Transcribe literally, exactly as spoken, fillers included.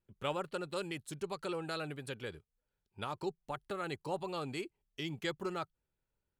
ప్రవర్తనతో నీ చుట్టుపక్కల ఉండాలనిపించట్లేదు. నాకు పట్టరాని కోపంగా ఉంది, ఇంకెప్పుడూ నా